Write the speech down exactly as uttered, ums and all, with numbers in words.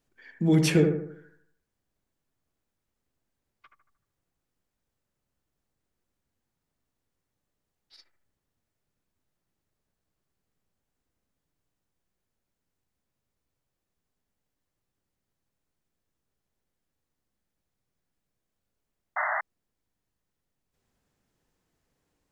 Mucho.